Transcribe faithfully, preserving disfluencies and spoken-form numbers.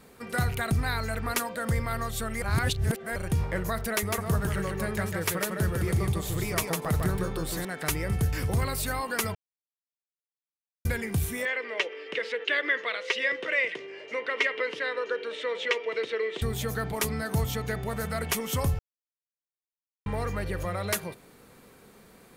Al carnal, hermano, que mi mano solía ver. El más traidor puede que lo tengas de frente, bebiendo tus fríos, compartiendo tu cena caliente. Ojalá se ahoguen los del infierno, que se quemen para siempre. Nunca había pensado que tu socio puede ser un sucio, que por un negocio te puede dar chuzo. Amor me llevará lejos.